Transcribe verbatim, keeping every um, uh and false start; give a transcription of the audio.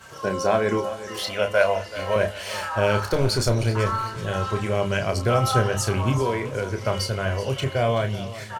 K závěru tříletého vývoje. K tomu se samozřejmě podíváme a zbilancujeme celý vývoj, zeptám se na jeho očekávání,